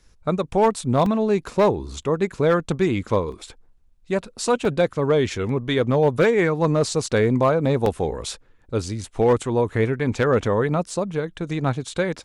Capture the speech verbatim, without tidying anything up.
and the ports nominally closed or declared to be closed. Yet such a declaration would be of no avail unless sustained by a naval force, as these ports were located in territory not subject to the United States.